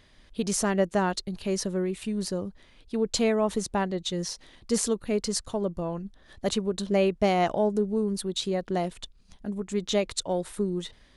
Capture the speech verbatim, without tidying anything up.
He decided that, in case of a refusal, he would tear off his bandages, dislocate his collarbone, that he would lay bare all the wounds which he had left, and would reject all food.